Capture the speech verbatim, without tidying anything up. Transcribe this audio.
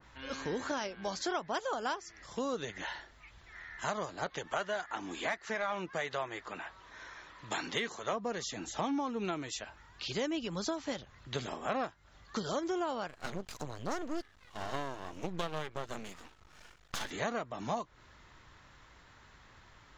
خو خای باسو بد حال است. خود دیگه هر حالت بد امو یک فرعون پیدا میکنه. بنده خدا برش انسان معلوم نمیشه. کی میگی مسافر؟ دلاوره. کدام دلاور؟ امو که قماندان بود؟ آه امو بلای بد میگم. قریه را به ما